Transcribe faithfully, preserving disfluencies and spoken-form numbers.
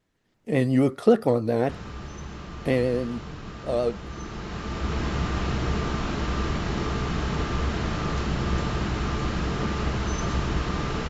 And you would click on that, and uh,